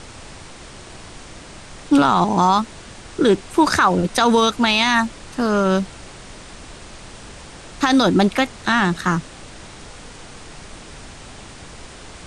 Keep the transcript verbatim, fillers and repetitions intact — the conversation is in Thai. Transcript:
หรอหรือภูเขาจะเวิร์กไหมอ่ะเธอถนนมันก็อ่าค่ะ